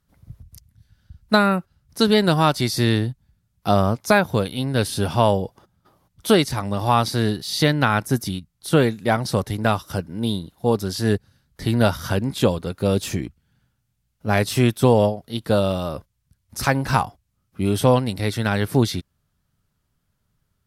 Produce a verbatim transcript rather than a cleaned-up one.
那这边的话，其实呃，在混音的时候，最常的话是先拿自己最两首听到很腻，或者是听了很久的歌曲来去做一个参考。比如说，你可以去拿去复习。